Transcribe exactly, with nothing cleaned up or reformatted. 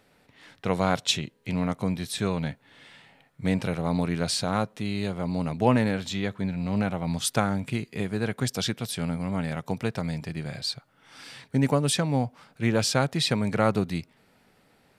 trovarci in una condizione mentre eravamo rilassati, avevamo una buona energia, quindi non eravamo stanchi, e vedere questa situazione in una maniera completamente diversa. Quindi quando siamo rilassati siamo in grado di